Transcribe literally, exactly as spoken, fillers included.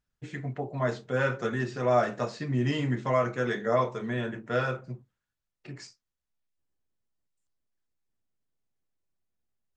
fica um pouco mais perto ali, sei lá, Itacimirim, me falaram que é legal também ali perto. Que que...